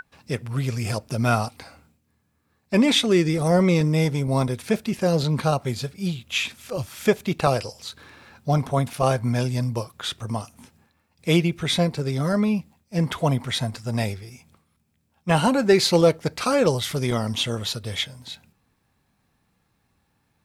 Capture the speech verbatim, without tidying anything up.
It really helped them out. Initially, the Army and Navy wanted fifty thousand copies of each of fifty titles, one point five million books per month, eighty percent to the Army and twenty percent to the Navy. Now, how did they select the titles for the Armed Service editions?